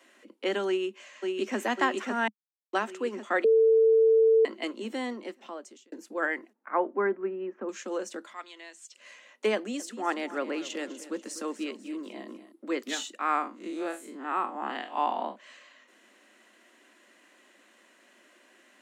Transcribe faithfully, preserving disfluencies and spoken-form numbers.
Italy, because at that time, left-wing parties, and, and even if politicians weren't outwardly socialist or communist, they at least wanted relations with the Soviet Union, which yeah. um, U S did not want at all.